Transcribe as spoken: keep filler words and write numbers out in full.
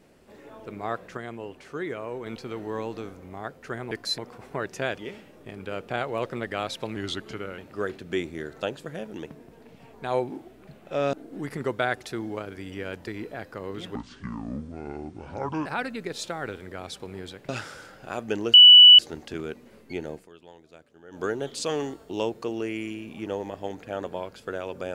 The Mark Trammell Trio into the world of Mark Trammell Quartet. Yeah. And uh, Pat, welcome to Gospel Music Today. Great to be here. Thanks for having me. Now, uh, we can go back to uh, the uh, the Echoes. With you, uh, how, did how did you get started in gospel music? Uh, I've been listening to it, you know, for as long as I can remember. And it's sung locally, you know, in my hometown of Oxford, Alabama.